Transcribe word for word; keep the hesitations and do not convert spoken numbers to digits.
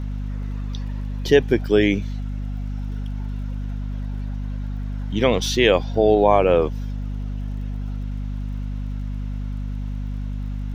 typically you don't see a whole lot of